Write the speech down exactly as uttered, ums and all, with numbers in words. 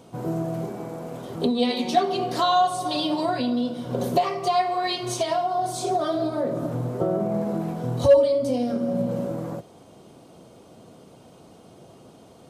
And yeah, your drunken calls may worry me, but the fact I worry tells you I'm worth holding down.